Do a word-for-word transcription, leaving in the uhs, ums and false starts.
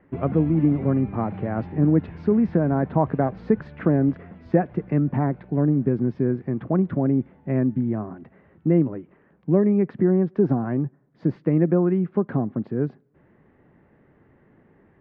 Of the Leading Learning podcast, in which Celisa and I talk about six trends set to impact learning businesses in twenty twenty and beyond, namely learning experience design, sustainability for conferences,